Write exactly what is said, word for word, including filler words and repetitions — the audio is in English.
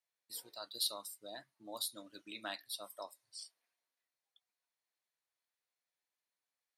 This with other software, most notably Microsoft Office.